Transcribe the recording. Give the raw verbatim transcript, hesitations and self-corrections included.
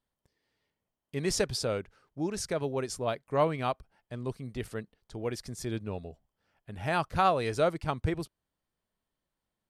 In this episode, we'll discover what it's like growing up and looking different to what is considered normal, and how Carly has overcome people's